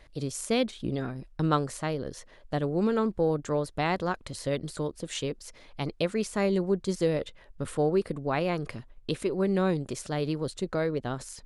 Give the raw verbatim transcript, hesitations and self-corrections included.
It is said, you know, among sailors, that a woman on board draws bad luck to certain sorts of ships, and every sailor would desert before we could weigh anchor if it were known this lady was to go with us.